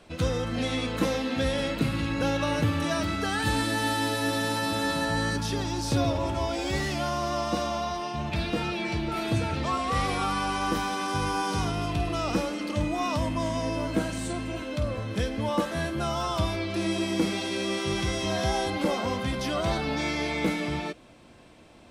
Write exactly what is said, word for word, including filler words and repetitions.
Torni con me davanti a te, ci sono io. Oh, un altro uomo e nuove notti e nuovi giorni.